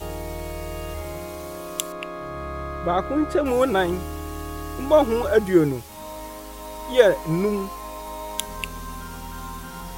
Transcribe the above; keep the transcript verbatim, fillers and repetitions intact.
baako nkyɛn mu nan, mbɔ ho aduonu, yɛ num.